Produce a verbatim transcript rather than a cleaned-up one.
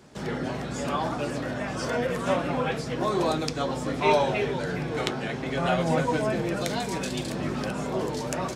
Oh, we'll end up double sleeping. Oh, okay, there you go, Nick. Because I was like, I'm going to need to do this.